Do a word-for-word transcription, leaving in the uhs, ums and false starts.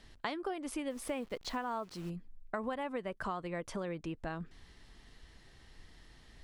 I'm going to see them safe at Chalalji, or whatever they call the artillery depot.